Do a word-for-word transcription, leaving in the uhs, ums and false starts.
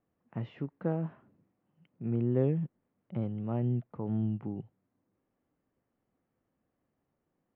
Ashoka, Miller, and Mankombu.